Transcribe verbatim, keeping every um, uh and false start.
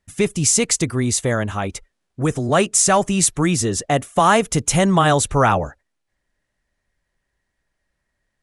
fifty-six degrees Fahrenheit, with light southeast breezes at five to ten miles per hour.